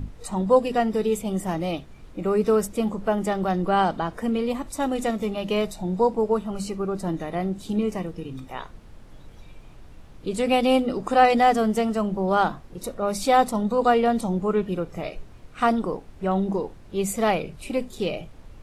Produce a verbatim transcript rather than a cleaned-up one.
정보기관들이 생산해 로이드 오스틴 국방장관과 마크 밀리 합참의장 등에게 정보보고 형식으로 전달한 기밀 자료들입니다. 이 중에는 우크라이나 전쟁 정보와 러시아 정부 관련 정보를 비롯해 한국, 영국, 이스라엘, 튀르키예,